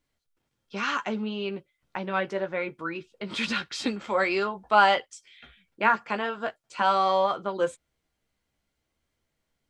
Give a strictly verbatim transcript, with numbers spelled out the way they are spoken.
yeah, I mean, I know I did a very brief introduction for you, but yeah, kind of tell the listeners